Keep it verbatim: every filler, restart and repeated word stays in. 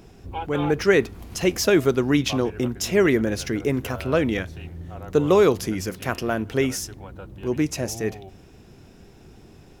When Madrid takes over the regional Interior Ministry in Catalonia, the loyalties of Catalan police will be tested.